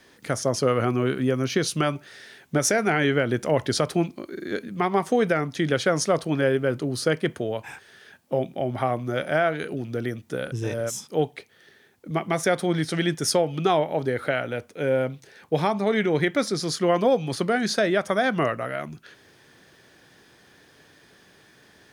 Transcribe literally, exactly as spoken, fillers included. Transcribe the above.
kastar sig över henne och ger en kyss. Men, men sen är han ju väldigt artig. Så att hon, man, man får ju den tydliga känslan att hon är väldigt osäker på om, om han är ond eller inte. Yes. Eh, och man, man ser att hon liksom vill inte somna av, av det skälet. Eh, och han har ju då, helt plötsligt så slår han om och så börjar han ju säga att han är mördaren.